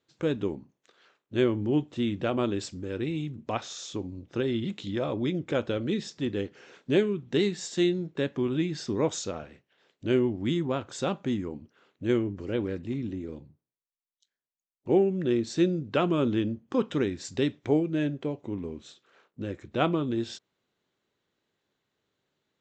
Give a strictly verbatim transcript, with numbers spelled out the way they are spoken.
pedum. Neo multi damalis meri bassum treicia vincata mistide, neo desint epulis rossae, neo vivax apium, neo brevellilium. Omnes in damalin putres deponent oculos, nec damalis